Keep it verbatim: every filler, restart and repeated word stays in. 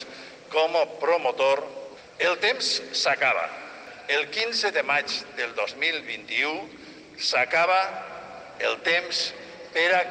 como promotor, el temps s'acaba. El quinze de maig del dos mil vint-i-u s'acaba el temps per a